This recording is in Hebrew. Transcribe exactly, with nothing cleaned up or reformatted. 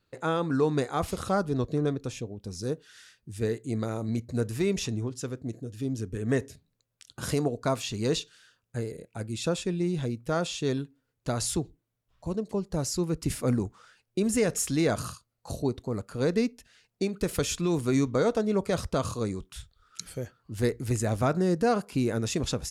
עם לא מאף אחד, ונותנים להם את השירות הזה, ועם המתנדבים, שניהול צוות מתנדבים זה באמת הכי מורכב שיש, הגישה שלי הייתה של תעשו, קודם כל תעשו ותפעלו, אם זה יצליח, קחו את כל הקרדיט, אם תפשלו ויהיו בעיות, אני לוקח את האחריות. יפה. ו- וזה עבד נהדר, כי אנשים עכשיו,